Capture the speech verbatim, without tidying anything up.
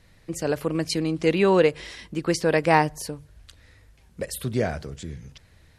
La formazione interiore di questo ragazzo? Beh, studiato.